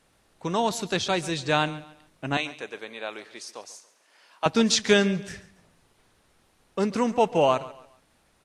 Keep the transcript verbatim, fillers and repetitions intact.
cu nouă sute șaizeci de ani înainte de venirea lui Hristos. Atunci când, într-un popor,